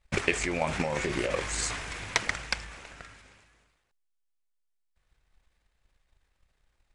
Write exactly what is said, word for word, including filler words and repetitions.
if you want more videos.